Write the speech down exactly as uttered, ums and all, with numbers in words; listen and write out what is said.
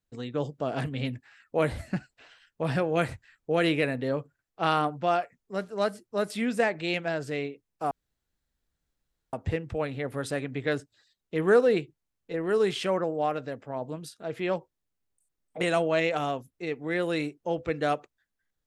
illegal, but I mean, what, what, what, what are you going to do? Um, but let, let's, let's use that game as a, uh, a pinpoint here for a second, because it really, it really showed a lot of their problems. I feel in a way of it really opened up